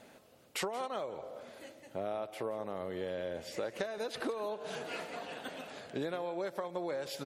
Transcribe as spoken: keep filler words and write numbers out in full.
Toronto. Ah, Toronto, yes. Okay, that's cool. You know, we're from the West.